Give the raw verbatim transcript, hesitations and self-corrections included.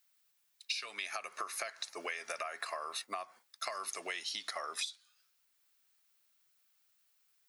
show me how to perfect the way that I carve, not carve the way he carves.